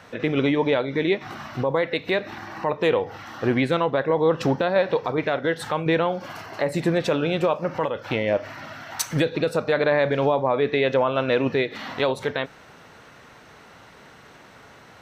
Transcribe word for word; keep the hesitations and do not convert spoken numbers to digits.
मिल गई होगी आगे के लिए। बाय बाय, टेक केयर, पढ़ते रहो। रिवीजन और बैकलॉग अगर छूटा है तो अभी टारगेट्स कम दे रहा हूँ, ऐसी चीज़ें चल रही हैं जो आपने पढ़ रखी हैं यार। व्यक्तिगत सत्याग्रह है, विनोबा भावे थे या जवाहरलाल नेहरू थे या उसके टाइम